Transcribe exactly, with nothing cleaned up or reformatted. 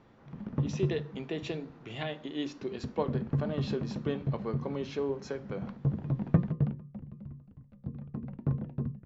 He said the intention behind it is to exploit the financial discipline of a commercial sector.